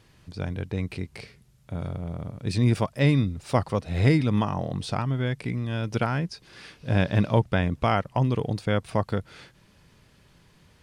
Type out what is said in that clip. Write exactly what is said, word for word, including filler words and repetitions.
zijn er denk ik... Uh, is in ieder geval één vak wat helemaal om samenwerking uh, draait. Uh, en ook bij een paar andere ontwerpvakken